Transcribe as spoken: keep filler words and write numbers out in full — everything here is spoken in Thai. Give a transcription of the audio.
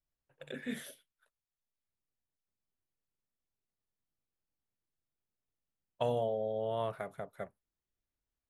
อ๋อครับครับครับ